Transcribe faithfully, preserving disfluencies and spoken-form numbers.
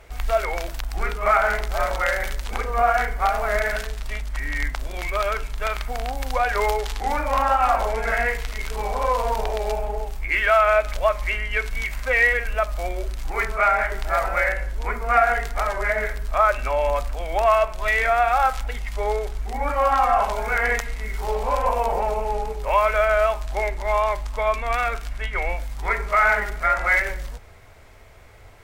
Hallo, goodbye, farewell, goodbye, farewell. Die Grummeste fou, allô, au noir au Mexico. Il a trois filles qui fait la peau. Goodbye, farewell, goodbye, farewell. À Nantes, au Havre et à Frisco. Au noir au Mexico. Dans leur con grand comme un sillon. Goodbye, farewell.